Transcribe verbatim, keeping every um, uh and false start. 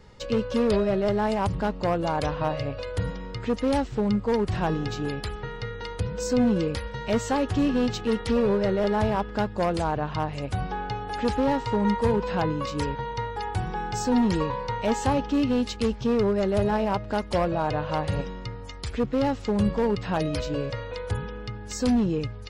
ए के O L L I आपका call आ रहा है, कृपया फोन को उठा लीजिए। सुनिए, एस आई के एच ए के ओ एल एल आई आपका कॉल आ रहा है, कृपया फोन को उठा लीजिए। सुनिए, एस आई के एच ए के ओ एल एल आई आपका कॉल आ रहा है, कृपया फोन को उठा लीजिए। सुनिए,